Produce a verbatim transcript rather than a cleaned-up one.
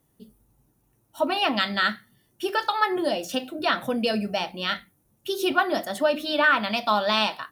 เพราะไม่อย่างนั้นนะพี่ก็ต้องมาเหนื่อยเช็คทุกอย่างคนเดียวอยู่แบบเนี้ยพี่คิดว่าเหนือจะช่วยพี่ได้นะในตอนแรกอะ